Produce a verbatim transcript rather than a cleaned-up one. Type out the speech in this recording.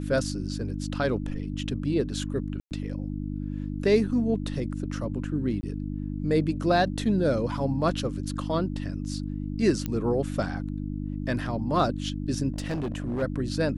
professes in its title page to be a descriptive tale, they who will take the trouble to read it may be glad to know how much of its contents is literal fact and how much is intended to represent